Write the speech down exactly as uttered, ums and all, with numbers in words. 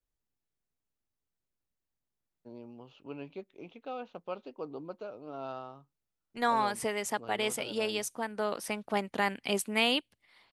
Tenemos, bueno, ¿en qué, en qué acaba esa parte? Cuando matan a... Ah, No, no, se no, ahí no desaparece matan a y ahí es nadie. cuando se encuentran Snape